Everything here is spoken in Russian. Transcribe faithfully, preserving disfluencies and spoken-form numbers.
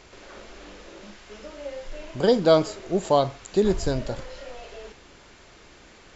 брейк данс уфа телецентр